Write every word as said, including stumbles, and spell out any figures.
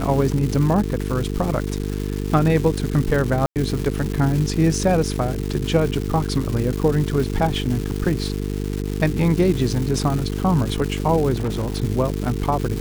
always needs a market for his product. Unable to compare values of different kinds, he is satisfied to judge approximately according to his passion and caprice, and he engages in dishonest commerce, which always results in wealth and poverty.